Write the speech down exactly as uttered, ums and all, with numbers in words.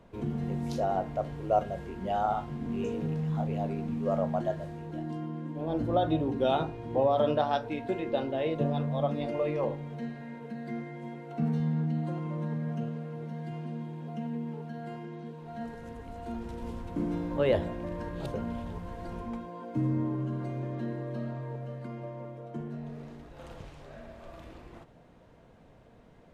bisa tertular nantinya di hari-hari di luar Ramadan nantinya. Jangan pula diduga bahwa rendah hati itu ditandai dengan orang yang loyo. Oh ya.